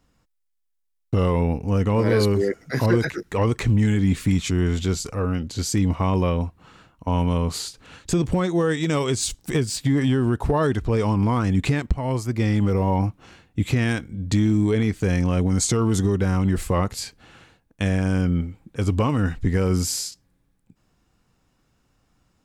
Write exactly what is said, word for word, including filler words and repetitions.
So like all oh, the all the all the community features just aren't just seem hollow, almost to the point where you know it's it's you're required to play online. You can't pause the game at all. You can't do anything. Like when the servers go down, you're fucked, and it's a bummer because